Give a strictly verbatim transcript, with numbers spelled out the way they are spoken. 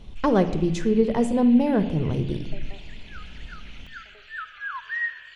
I like to be treated as an American lady.